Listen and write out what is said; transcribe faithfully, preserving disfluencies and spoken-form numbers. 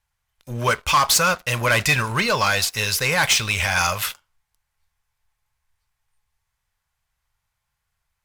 what pops up, and what I didn't realize is they actually have